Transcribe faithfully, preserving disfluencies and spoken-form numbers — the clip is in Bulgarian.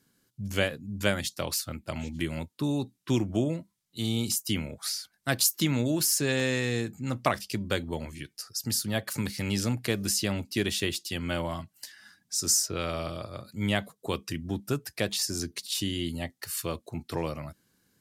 две, две неща, освен там мобилното. Turbo и Stimulus. Значи Stimulus е на практика Backbone View. В смисъл някакъв механизъм, където да си анотираш Ейч Ти Ем Ел-а с а, няколко атрибута, така че се закачи някакъв контролер на